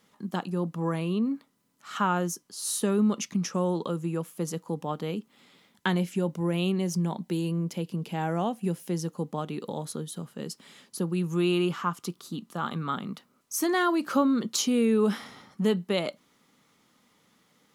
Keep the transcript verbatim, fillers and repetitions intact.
that your brain has so much control over your physical body. And if your brain is not being taken care of, your physical body also suffers. So we really have to keep that in mind. So now we come to the bit